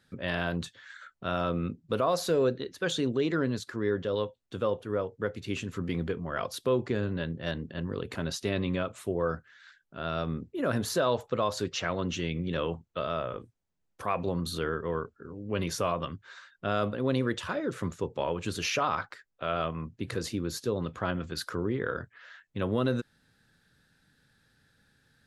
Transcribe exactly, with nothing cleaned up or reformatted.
And um, but also, especially later in his career, developed developed a re- reputation for being a bit more outspoken and and and really kind of standing up for um, you know himself, but also challenging you know uh, problems or, or or when he saw them. Um, and when he retired from football, which was a shock um, because he was still in the prime of his career, you know, one of the